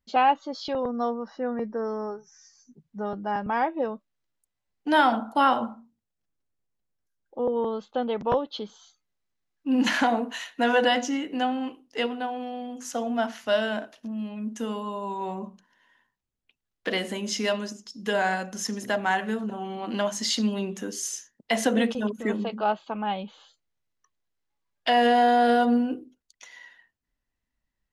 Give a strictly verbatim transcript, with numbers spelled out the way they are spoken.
Já assistiu o novo filme dos, do, da Marvel? Não, qual? Os Thunderbolts? Não, na verdade, não, eu não sou uma fã muito presente, digamos, da, dos filmes da Marvel, não, não assisti muitos. É sobre o que é Quem o que você filme? gosta mais? Ahn,